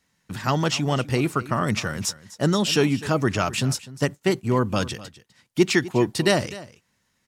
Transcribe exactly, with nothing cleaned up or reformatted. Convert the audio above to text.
of how much you want to pay for car insurance, and they'll show you coverage options that fit your budget. Get your quote today